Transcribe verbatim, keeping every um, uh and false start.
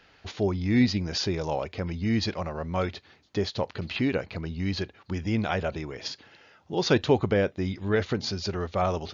for using the C L I? Can we use it on a remote desktop computer? Can we use it within A W S? We'll also talk about the references that are available